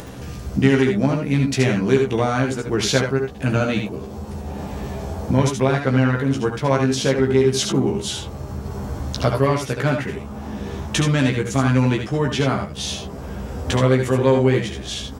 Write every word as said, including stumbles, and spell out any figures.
Nearly one in ten lived lives that were separate and unequal. Most black Americans were taught in segregated schools. Across the country, too many could find only poor jobs, toiling for low wages.